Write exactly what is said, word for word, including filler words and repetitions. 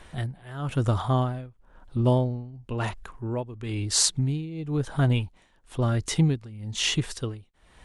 and out of the hive long black robber bees smeared with honey fly timidly and shiftily,